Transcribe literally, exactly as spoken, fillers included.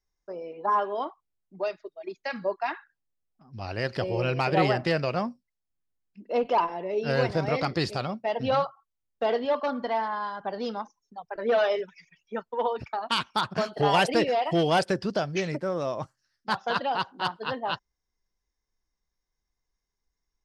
eh, Gago, buen futbolista en Boca. Vale, el que jugó en el Madrid, eh, bueno, entiendo, ¿no? Eh, claro, y el bueno, centrocampista, él, ¿no? Perdió, uh-huh. perdió contra, perdimos, no, perdió él, porque perdió Boca contra ¿Jugaste, River. Jugaste tú también y todo. Nosotros, nosotros la...